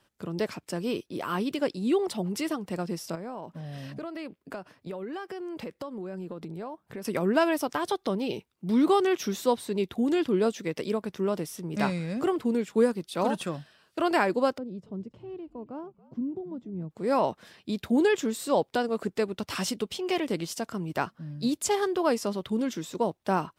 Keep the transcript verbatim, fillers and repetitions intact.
그런데 갑자기 이 아이디가 이용 정지 상태가 됐어요. 음. 그런데 그러니까 연락은 됐던 모양이거든요. 그래서 연락을 해서 따졌더니 물건을 줄 수 없으니 돈을 돌려주겠다 이렇게 둘러댔습니다. 예. 그럼 돈을 줘야겠죠. 그렇죠. 그런데 알고 봤더니 이 전직 K리거가 군복무 중이었고요. 이 돈을 줄 수 없다는 걸 그때부터 다시 또 핑계를 대기 시작합니다. 음. 이체 한도가 있어서 돈을 줄 수가 없다.